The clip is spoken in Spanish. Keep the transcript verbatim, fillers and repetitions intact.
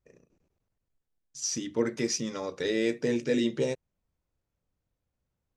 Sí, porque si no te, te, te limpian.